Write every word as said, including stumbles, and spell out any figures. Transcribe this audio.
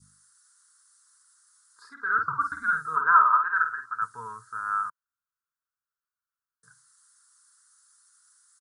Sí, pero eso puede ser en todos lados. ¿A qué te referís con apodos? ¿A